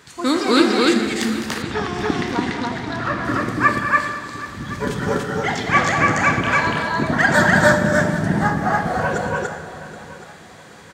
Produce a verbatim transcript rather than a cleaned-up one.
Ui, ui, ui.